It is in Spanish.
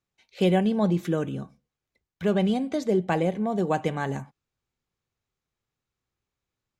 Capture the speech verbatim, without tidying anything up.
Jerónimo Di Florio, provenientes del Palermo de Guatemala.